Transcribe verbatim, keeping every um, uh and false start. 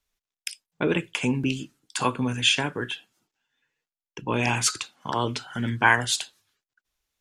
“Why would a king be talking with a shepherd?” the boy asked, awed and embarrassed.